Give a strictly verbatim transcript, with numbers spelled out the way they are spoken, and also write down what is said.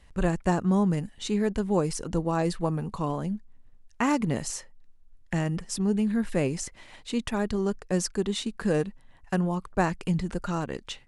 But at that moment she heard the voice of the wise woman calling, "Agnes!" And, smoothing her face, she tried to look as good as she could and walked back into the cottage.